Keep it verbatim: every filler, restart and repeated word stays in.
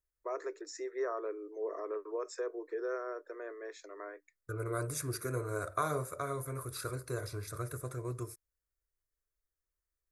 بعت لك السي في على المو... على الواتساب وكده. تمام ماشي انا معاك. طب انا ما عنديش مشكله، انا اعرف اعرف انا كنت اشتغلت عشان اشتغلت فتره برضه